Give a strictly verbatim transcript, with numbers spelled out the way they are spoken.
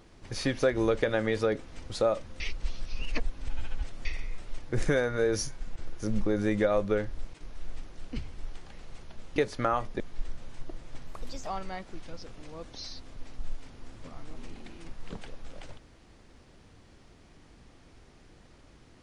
The sheep's like looking at me, he's like, what's up? And then there's this glizzy gobbler. Gets mouthed. It just automatically does it. Whoops.